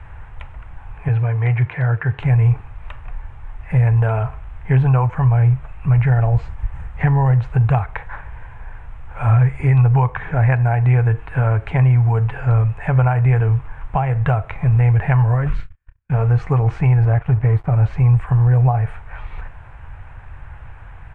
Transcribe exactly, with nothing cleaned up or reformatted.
Here's my major character, Kenny. And uh, here's a note from my, my journals. Hemorrhoids the duck. Uh, in the book, I had an idea that uh, Kenny would uh, have an idea to buy a duck and name it Hemorrhoids. Uh, this little scene is actually based on a scene from real life.